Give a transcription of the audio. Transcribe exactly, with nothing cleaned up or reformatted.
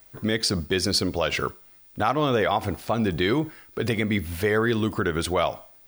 mix of business and pleasure. Not only are they often fun to do, but they can be very lucrative as well.